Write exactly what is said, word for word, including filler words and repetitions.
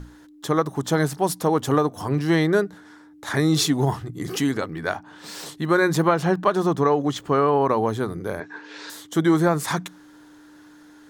전라도 고창에서 버스 타고 전라도 광주에 있는 단식원 일주일 갑니다. 이번엔 제발 살 빠져서 돌아오고 싶어요 라고 하셨는데 저도 요새 한 사